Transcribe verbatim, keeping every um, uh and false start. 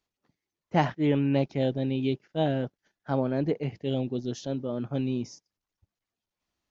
تحقیر نکردن یک فرد همانند احترام گذاشتن به آنها نیست.